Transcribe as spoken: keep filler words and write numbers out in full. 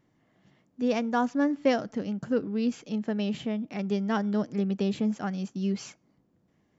the endorsement failed to include risk information and did not note limitations on its use